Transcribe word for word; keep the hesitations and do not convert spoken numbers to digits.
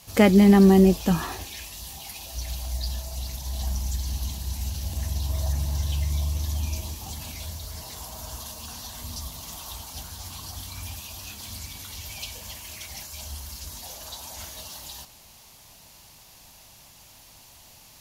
Kad na naman ito.